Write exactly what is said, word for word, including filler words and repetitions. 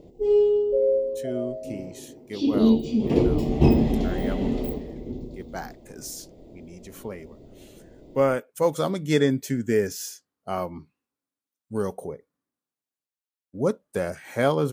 Two, Keish, get well, you know, hurry up and get back because we need your flavor. But folks, I'm going to get into this um, real quick. What the hell is